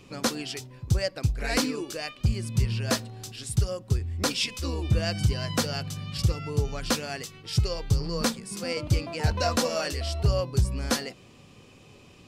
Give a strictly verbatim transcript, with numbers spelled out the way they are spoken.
выжить в этом краю, как избежать жестокую нищету, как сделать так, чтобы уважали, чтобы лохи свои деньги отдавали, чтобы знали,